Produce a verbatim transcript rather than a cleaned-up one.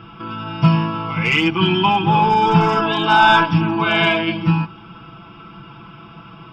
May the Lord light your way.